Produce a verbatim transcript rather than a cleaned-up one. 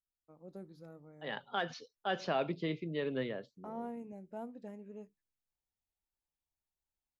O da güzel bayağı. Yani aç aç abi keyfin yerine gelsin yani. Aynen. Ben bir de hani böyle